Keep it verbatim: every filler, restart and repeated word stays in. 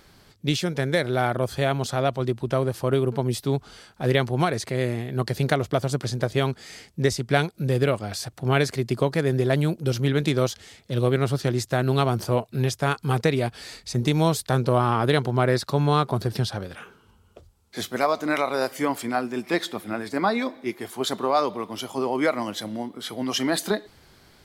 Dixo entender la rocea amosada pol diputado de Foro e Grupo Mixto Adrián Pumares, que no que cinca los plazos de presentación de ese plan de drogas. Pumares criticó que desde el año dos mil veintidós el gobierno socialista non avanzó nesta materia. Sentimos tanto a Adrián Pumares como a Concepción Saavedra. Se esperaba tener la redacción final del texto a finales de mayo y que fuese aprobado por el Consejo de Gobierno en el segundo semestre.